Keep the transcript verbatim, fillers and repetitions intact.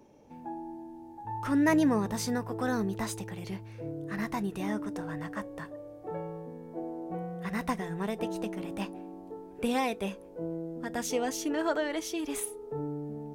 こんなにも私の心を満たしてくれるあなたに出会うことはなかった。あなたが生まれてきてくれて、出会えて、私は死ぬほど嬉しいです。